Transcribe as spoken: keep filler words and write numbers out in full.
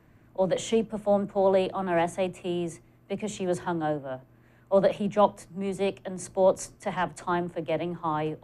or that she performed poorly on her S A Ts because she was hungover, or that he dropped music and sports to have time for getting high